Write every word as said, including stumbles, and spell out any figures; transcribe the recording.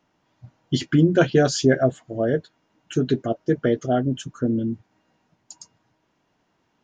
Ich bin daher sehr erfreut, zur Debatte beitragen zu können.